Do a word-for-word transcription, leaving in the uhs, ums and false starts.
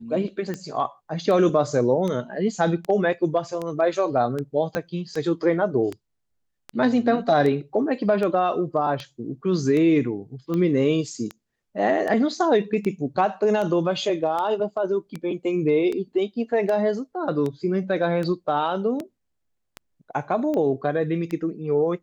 A gente pensa assim, ó, a gente olha o Barcelona, a gente sabe como é que o Barcelona vai jogar, não importa quem seja o treinador. Mas em Uhum. perguntarem como é que vai jogar o Vasco, o Cruzeiro, o Fluminense, é, a gente não sabe, porque tipo, cada treinador vai chegar e vai fazer o que bem entender e tem que entregar resultado. Se não entregar resultado, acabou. O cara é demitido em oito,